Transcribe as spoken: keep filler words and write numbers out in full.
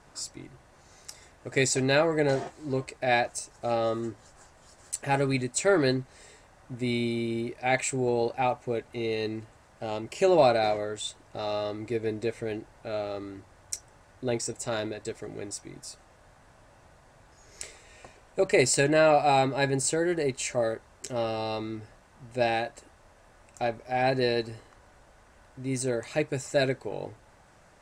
speed. Okay, so now we're going to look at um, how do we determine the actual output in um, kilowatt hours um, given different um, lengths of time at different wind speeds. Okay, so now um, I've inserted a chart um, that I've added. These are hypothetical